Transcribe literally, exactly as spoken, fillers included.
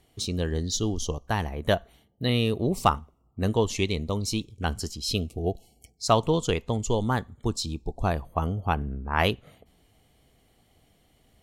行的人事物所带来的，那无妨能够学点东西，让自己幸福。少多嘴，动作慢，不急不快，缓缓来。